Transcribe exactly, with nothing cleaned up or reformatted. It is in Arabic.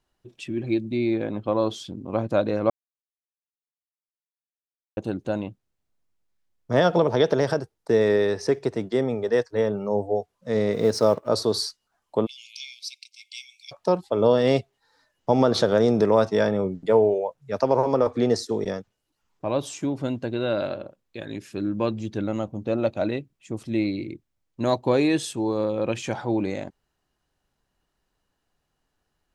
تشيل الحاجات دي يعني خلاص راحت عليها الحاجات التانية. ما هي اغلب الحاجات اللي هي خدت آه، سكه الجيمنج ديت اللي هي النوفو، آه، ايسر، اسوس، كل سكه الجيمنج اكتر. فاللي هو ايه، هم اللي شغالين دلوقتي يعني، والجو يعتبر هم اللي واكلين السوق يعني. خلاص شوف انت كده يعني في البادجت اللي انا كنت قايل لك عليه، شوف لي نوع كويس ورشحهولي يعني.